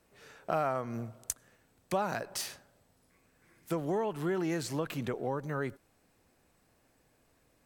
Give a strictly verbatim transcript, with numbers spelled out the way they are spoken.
Um, but the world really is looking to ordinary